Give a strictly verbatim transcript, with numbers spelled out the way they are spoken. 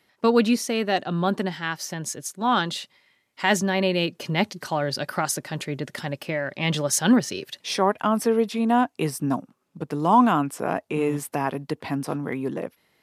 But would you say that a month and a half since its launch, has nine eight eight connected callers across the country to the kind of care Angela's son received? Short answer, Regina, is no. But the long answer is that it depends on where you live.